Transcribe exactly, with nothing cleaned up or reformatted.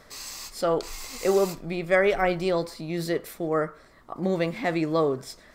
So it will be very ideal to use it for moving heavy loads.